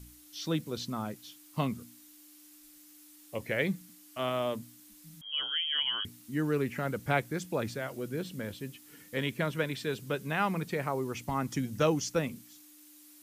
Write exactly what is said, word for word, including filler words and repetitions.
sleepless nights, hunger. Okay? Uh, you're really trying to pack this place out with this message. And he comes back and he says, but now I'm going to tell you how we respond to those things.